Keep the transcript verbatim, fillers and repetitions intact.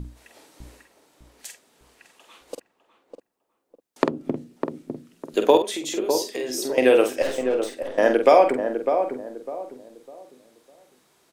The boat he chose is made out of effort and about and about and about and about.